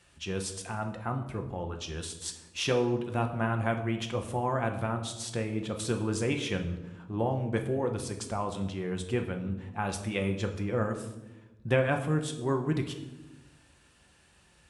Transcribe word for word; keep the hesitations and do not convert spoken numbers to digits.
Geologists and anthropologists showed that man had reached a far advanced stage of civilization long before the six thousand years given as the age of the Earth. Their efforts were ridiculed.